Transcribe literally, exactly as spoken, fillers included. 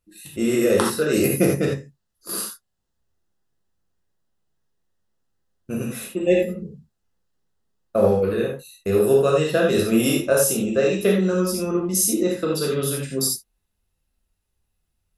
E é isso aí. E daí, olha, eu vou planejar mesmo. E assim, e daí terminamos em Urubici, né? Ficamos ali os últimos